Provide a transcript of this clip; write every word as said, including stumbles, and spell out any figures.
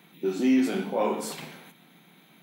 disease in quotes,